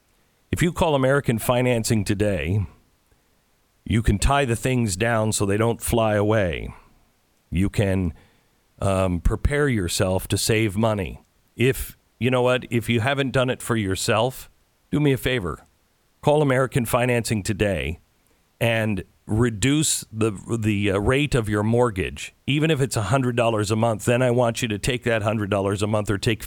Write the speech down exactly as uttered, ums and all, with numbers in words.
If you call American financing today, you can tie the things down so they don't fly away. You can um, prepare yourself to save money. If, you know what, if you haven't done it for yourself, do me a favor. Call American Financing today and reduce the the uh, rate of your mortgage, even if it's one hundred dollars a month. Then I want you to take that one hundred dollars a month or take